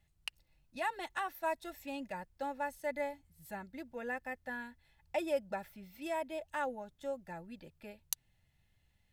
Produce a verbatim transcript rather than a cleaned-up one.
Yame afa tso fia gatɔ̃ va se ɖe zã blibo la katã eye gbafi vi aɖe awɔ tso ga wuiɖeke.